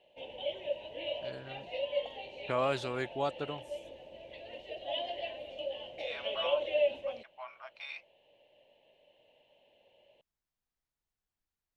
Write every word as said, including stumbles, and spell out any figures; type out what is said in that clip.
Eh, caballo B cuatro. Bien, bro. Aquí pon, aquí.